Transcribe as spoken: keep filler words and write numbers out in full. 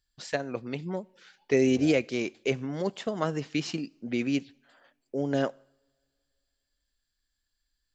sean los mismos, te diría que es mucho más difícil vivir una